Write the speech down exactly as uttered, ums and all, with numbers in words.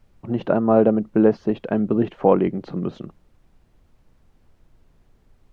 Noch nicht einmal damit belästigt, einen Bericht vorlegen zu müssen.